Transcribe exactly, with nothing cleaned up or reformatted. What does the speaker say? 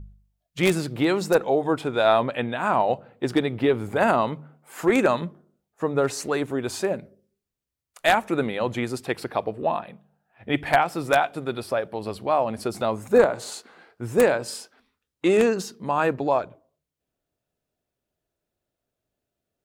Jesus gives that over to them and now is going to give them freedom from their slavery to sin. After the meal, Jesus takes a cup of wine, and he passes that to the disciples as well, and he says, now this, this is my blood.